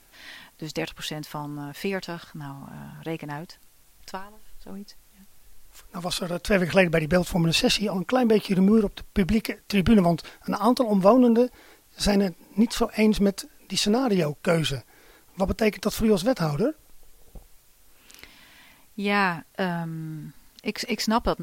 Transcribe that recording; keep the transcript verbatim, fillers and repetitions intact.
Dus dertig procent van uh, veertig, nou uh, reken uit, twaalf, zoiets. Ja. Nou was er uh, twee weken geleden bij die beeldvormende sessie al een klein beetje rumoer op de publieke tribune. Want een aantal omwonenden zijn het niet zo eens met die scenario-keuze. Wat betekent dat voor u als wethouder? Ja, um, ik, ik snap dat